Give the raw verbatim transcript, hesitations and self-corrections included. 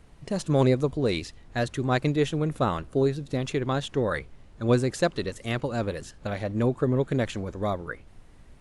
Testimony of the police as to my condition when found fully substantiated my story and was accepted as ample evidence that I had no criminal connection with robbery.